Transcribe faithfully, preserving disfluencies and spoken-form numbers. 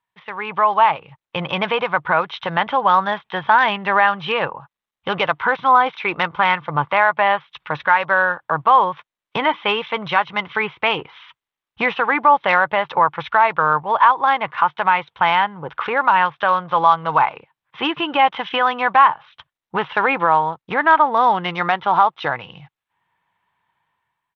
Cerebral Way, an innovative approach to mental wellness designed around you. You'll get a personalized treatment plan from a therapist, prescriber, or both in a safe and judgment-free space. Your cerebral therapist or prescriber will outline a customized plan with clear milestones along the way, so you can get to feeling your best. With Cerebral, you're not alone in your mental health journey.